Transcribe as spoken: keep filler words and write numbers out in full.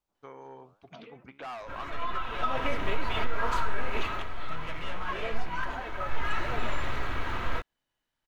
Un poquito complicado, a menos que